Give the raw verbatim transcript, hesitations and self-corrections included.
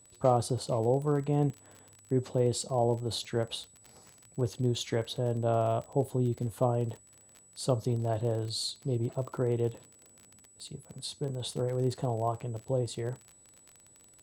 process all over again, replace all of the strips with new strips, and uh, hopefully you can find something that has maybe upgraded. Let's see if I can spin this the right way. These kind of lock into place here.